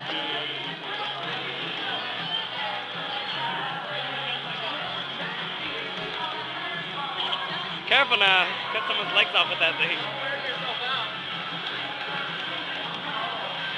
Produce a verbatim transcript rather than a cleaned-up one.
Careful now, cut someone's legs off with that thing.